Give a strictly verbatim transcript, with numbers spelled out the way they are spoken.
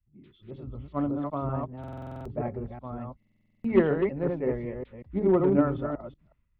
So this is the front of the spine, the back of the spine. Here, in this area, these are where the nerves are.